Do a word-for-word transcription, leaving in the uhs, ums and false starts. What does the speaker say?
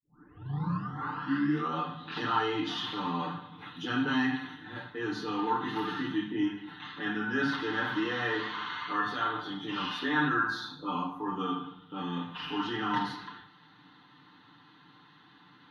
The uh, N I H uh, GenBank is uh, working with the P G P, and the NIST and F D A are establishing genome standards uh, for the uh, for genomes.